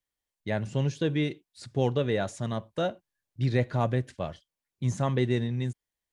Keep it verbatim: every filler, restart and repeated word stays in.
Yani sonuçta bir sporda veya sanatta bir rekabet var. İnsan bedeninin